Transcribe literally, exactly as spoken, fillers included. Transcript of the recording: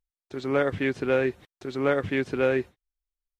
There's a letter for you today. There's a letter for you today.